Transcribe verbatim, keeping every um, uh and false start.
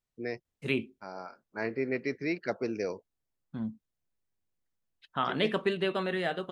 ने थ्री हाँ nineteen eighty three Kapil Dev. हम्म हाँ नहीं, कपिल देव का मेरे याद हो